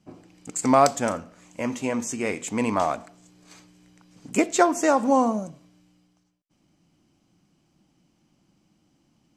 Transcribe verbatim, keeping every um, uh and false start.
It's the mod tone. M T M C H, mini mod. Get yourself one!